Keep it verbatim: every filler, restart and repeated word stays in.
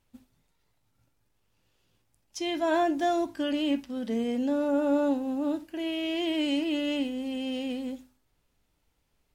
जेव्हा दौकडी पुरे नकळी